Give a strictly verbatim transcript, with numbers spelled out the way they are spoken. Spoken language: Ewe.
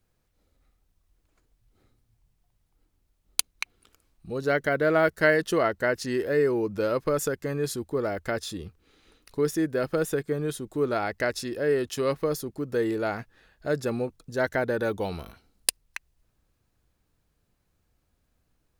Modzakaɖela kae tso akatsi eye wòde eƒe sekendari suku le akatsi. Kosi de eƒe sekendari suku le akatsi eye tso eƒe sukudeyi la, edze modzakaɖeɖe gɔme.